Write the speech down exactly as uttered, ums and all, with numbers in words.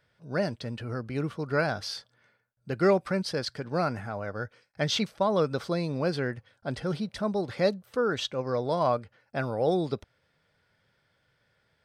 rent into her beautiful dress. The girl princess could run, however, and she followed the fleeing wizard until he tumbled head first over a log and rolled